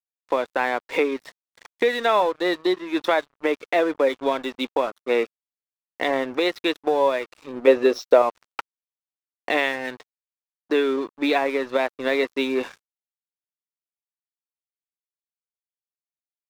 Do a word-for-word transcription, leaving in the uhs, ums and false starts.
Plus, I have paid. Because, you know, they, they, they try to make everybody go on Disney Plus, okay? And basically, it's more like business stuff. And the, the I guess, vaccine, I guess the